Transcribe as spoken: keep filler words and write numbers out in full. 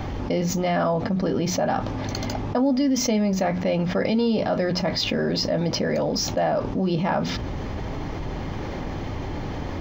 is now completely set up. And we'll do the same exact thing for any other textures and materials that we have